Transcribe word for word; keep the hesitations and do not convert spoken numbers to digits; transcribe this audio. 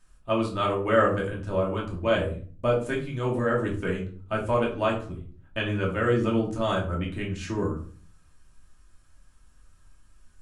I was not aware of it until I went away, but thinking over everything, I thought it likely, and in a very little time I became sure.